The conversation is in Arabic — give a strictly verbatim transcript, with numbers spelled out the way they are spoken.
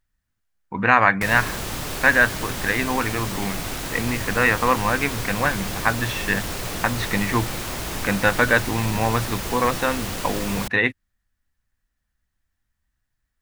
وبيلعب على الجناح، فجأة ت تلاقيه هو اللي جاب الجون، فاهمني؟ فده يعتبر مهاجم كان وهمي، ما حدش ما حدش كان يشوفه. كان انت فجأة تقول ان هو ماسك الكورة مثلا، او تلاقيه